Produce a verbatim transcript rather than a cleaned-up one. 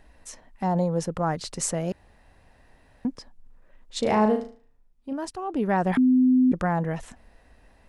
Annie was obliged to say. She added, "You must all be rather to Brandreth."